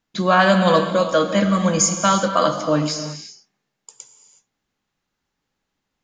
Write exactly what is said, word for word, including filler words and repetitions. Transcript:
Situada molt a prop del terme municipal de Palafolls.